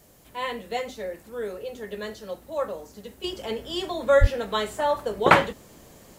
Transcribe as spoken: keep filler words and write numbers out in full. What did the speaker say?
and ventured through interdimensional portals to defeat an evil version of myself that wanted to